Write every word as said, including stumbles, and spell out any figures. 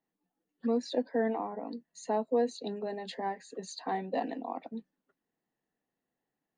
Most occur in autumn; south-west England attracts its time then in autumn.